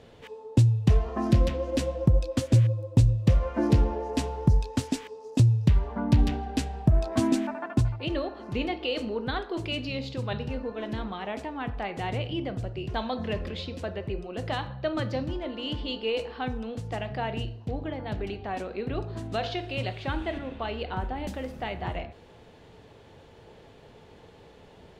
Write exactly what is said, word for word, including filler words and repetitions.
ಇನ್ನು ದಿನಕ್ಕೆ ಮೂರ್ನಾಲ್ಕು ಕೆಜಿಯಷ್ಟು ಮಲ್ಲಿಗೆ ಹೂಗಳನ್ನ ಮಾರಾಟ ಮಾಡ್ತಾ ಇದ್ದಾರೆ ಈ ದಂಪತಿ. ಸಮಗ್ರ ಕೃಷಿ ಪದ್ಧತಿ ಮೂಲಕ ತಮ್ಮ ಜಮೀನಲ್ಲಿ ಹೀಗೆ ಹಣ್ಣು, ತರಕಾರಿ, ಹೂಗಳನ್ನ ಬೆಳೀತಾ ಇರೋ ಇವರು ವರ್ಷಕ್ಕೆ ಲಕ್ಷಾಂತರ ರೂಪಾಯಿ ಆದಾಯ ಗಳಿಸ್ತಾ ಇದ್ದಾರೆ.